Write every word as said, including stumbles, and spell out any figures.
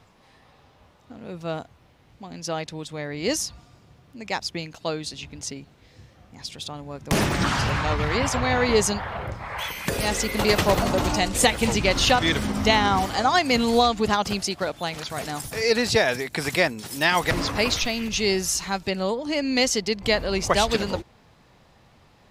Kind of uh, mind's eye towards where he is. And the gap's being closed, as you can see. The Astra's trying to work the way to know where he is and where he isn't. Yes, he can be a problem, but for ten seconds he gets shut Beautiful. down. And I'm in love with how Team Secret are playing this right now. It is, yeah, because again, now again... His pace changes have been a little hit and miss. It did get at least dealt with in the...